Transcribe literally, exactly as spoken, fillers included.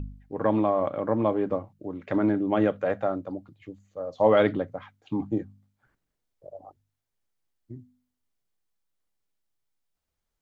والرمله الرمله بيضاء، وكمان الميه بتاعتها انت ممكن تشوف صوابع رجلك تحت الميه.